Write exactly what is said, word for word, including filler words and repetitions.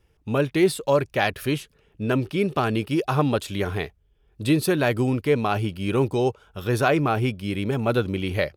ملٹیس اور Kate fish نمکین پانی کی اہم مچھلیاں ہیں جن سے لیگون کے ماہی گیروں کو غذائی ماہی گیری میں مدد ملی ہے۔